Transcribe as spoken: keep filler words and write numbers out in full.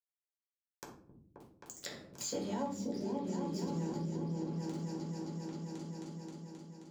Сериал